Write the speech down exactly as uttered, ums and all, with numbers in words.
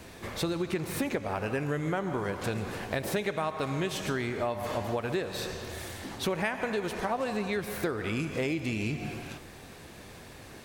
so that we can think about it and remember it and, and think about the mystery of, of what it is. So it happened, it was probably the year thirty A D